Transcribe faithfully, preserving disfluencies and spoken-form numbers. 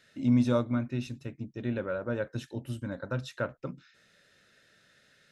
Image augmentation teknikleriyle beraber yaklaşık otuz bine kadar çıkarttım.